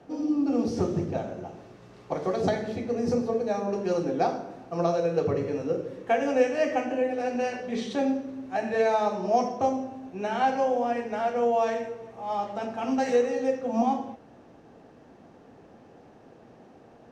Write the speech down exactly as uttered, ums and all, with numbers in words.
ഒന്നിനും ശ്രദ്ധിക്കാനല്ല. കുറച്ചുകൂടെ scientific reasons കൊണ്ട് ഞാൻ അവിടെ കയറുന്നില്ല. നമ്മൾ അതിലല്ല പഠിക്കുന്നത്. കഴുകൻ ഇരയെ കണ്ടു കഴിഞ്ഞാൽ അതിൻ്റെ വിഷൻ, അതിൻ്റെ ആ നോട്ടം നാരോ ആയി നാരോ ആയി താൻ കണ്ട ഇരയിലേക്ക് മാത്രം